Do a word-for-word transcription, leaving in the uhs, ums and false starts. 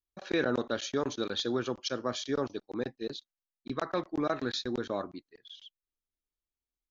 fer anotacions de les seves observacions de cometes i va calcular les seves òrbites.